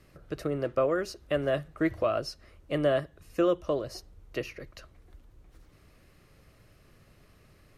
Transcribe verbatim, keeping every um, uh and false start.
between the Boers and the Griquas in the Philippolis district.